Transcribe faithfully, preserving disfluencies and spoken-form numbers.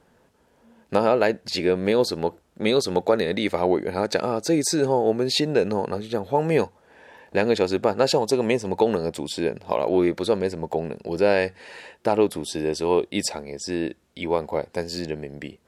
然后还要来几个没有什么没有什么关联的立法委员，还要讲啊这一次齁我们新人齁，然后就讲荒谬，两个小时半。那像我这个没什么功能的主持人，好了，我也不算没什么功能，我在大陆主持的时候一场也是一万块，但是人民币。